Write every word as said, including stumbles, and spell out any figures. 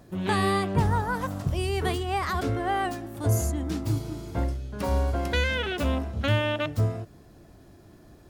Like a fever, yeah, I burn for soon.